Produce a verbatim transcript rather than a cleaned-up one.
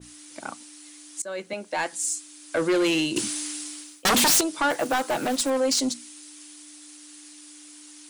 go. So I think that's a really interesting part about that mentor relationship.